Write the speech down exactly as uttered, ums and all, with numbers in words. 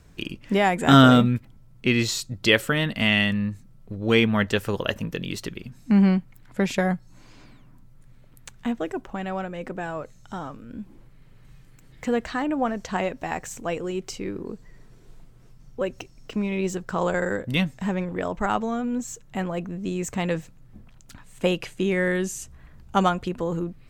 Yeah, exactly. Um, it is different and way more difficult, I think, than it used to be. Mm-hmm. For sure. I have like a point I want to make about, um, because I kind of want to tie it back slightly to like communities of color yeah. having real problems and like these kind of fake fears among people who